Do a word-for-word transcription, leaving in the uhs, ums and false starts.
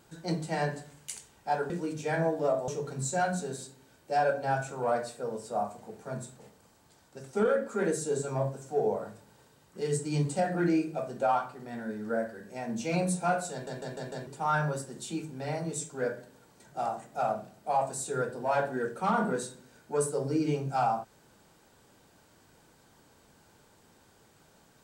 intent at a really general level, social consensus, that of natural rights philosophical principle. The third criticism of the four is the integrity of the documentary record. And James Hudson, at the time, was the chief manuscript uh, uh, officer at the Library of Congress, was the leading uh,